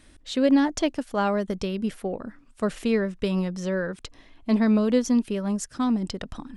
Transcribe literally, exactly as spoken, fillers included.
She would not take a flower the day before, for fear of being observed, and her motives and feelings commented upon.